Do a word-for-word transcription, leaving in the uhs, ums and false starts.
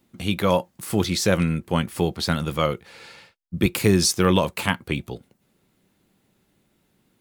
he got forty-seven point four percent of the vote because there are a lot of cat people.